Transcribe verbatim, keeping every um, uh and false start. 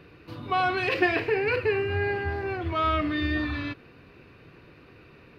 Mommy! Mommy!